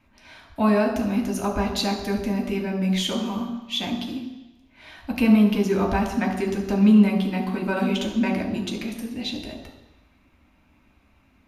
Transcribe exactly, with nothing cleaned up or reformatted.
Olyat, amelyet az apátság történetében még soha senki. A keménykező apát megtiltotta mindenkinek, hogy valahogy csak megemlítsék ezt az esetet.